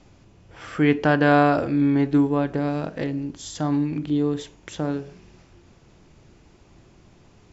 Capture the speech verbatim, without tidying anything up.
Fritada Medu Vada and Samgyeopsal